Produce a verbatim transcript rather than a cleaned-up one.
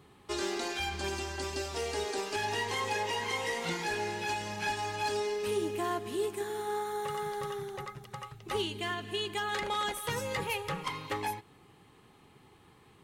भीगा भीगा भीगा भीगा मौसम है,